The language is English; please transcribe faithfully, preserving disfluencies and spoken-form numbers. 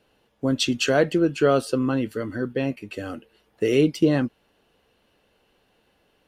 When she tried to withdraw some money from her bank account, the A T M